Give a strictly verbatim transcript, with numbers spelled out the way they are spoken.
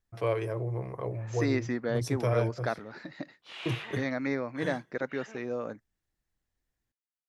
todavía un a un Sí, buen sí, pero hay que bu- cita de estos. rebuscarlo. Bien, amigo, mira, qué rápido se ha ido el